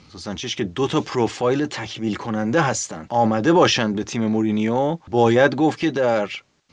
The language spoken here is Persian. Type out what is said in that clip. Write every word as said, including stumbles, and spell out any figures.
سانچز که دو تا پروفایل تکمیل کننده هستن، آمده باشند به تیم مورینیو، باید گفت که در